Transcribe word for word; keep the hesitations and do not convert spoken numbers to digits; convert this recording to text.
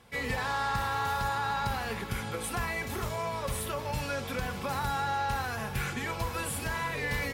Як без неї просто не треба.